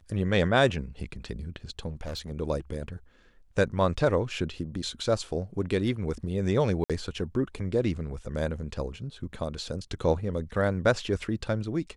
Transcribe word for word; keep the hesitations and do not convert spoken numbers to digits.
And you may imagine, he continued, his tone passing into light banter, that Montero, should he be successful, would get even with me in the only way such a brute can get even with a man of intelligence who condescends to call him a gran bestia three times a week.